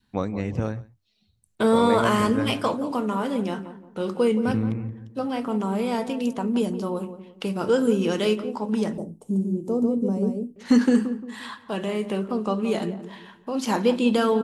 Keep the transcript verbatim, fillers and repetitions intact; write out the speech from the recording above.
mỗi ngày thôi. Còn Ờ, lại không thì à lúc nãy sao? cậu cũng còn nói rồi nhở. Tớ quên mất. Ừ. Lúc nãy còn nói à, thích đi tắm biển rồi. Kể cả ước gì ở đây cũng có biển thì tốt biết mấy. Ở đây tớ không có biển, cũng chả biết đi đâu.